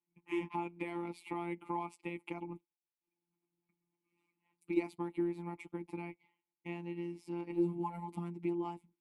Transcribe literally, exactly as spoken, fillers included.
Hot Dara Strike Cross Dave Kettleman. Yes, Mercury is in retrograde today, and it is uh, it is a wonderful time to be alive.